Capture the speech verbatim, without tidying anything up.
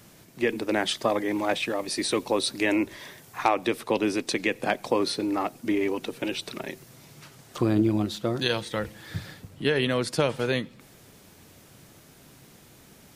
getting to the national title game last year, obviously so close again. How difficult is it to get that close and not be able to finish tonight? Quinn, you want to start? Yeah, I'll start. Yeah, you know, it's tough. I think